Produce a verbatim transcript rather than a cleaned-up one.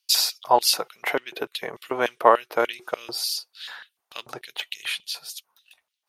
It's also contributed to improving Puerto Rico's public education system.